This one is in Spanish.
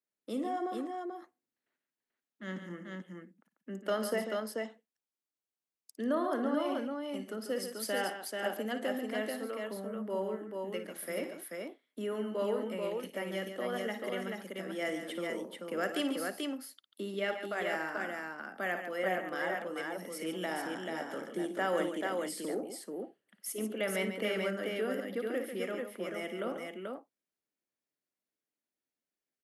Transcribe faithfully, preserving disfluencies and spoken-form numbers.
Y nada más. Y nada más. Ujú, ujú. Entonces, entonces, no, no no, es. No es. Entonces, entonces, o sea, o sea, al final te vas a quedar solo con un bowl, bowl de café, café y un bowl, y un bowl en el que están ya todas las cremas que te había dicho, dicho que batimos, que batimos. Y ya y para, ya para, para poder para armar, podemos decir, la, decir la, la tortita, la tortita o el tiramisú. Simplemente, Simplemente, bueno, yo, yo, yo prefiero, prefiero ponerlo, ponerlo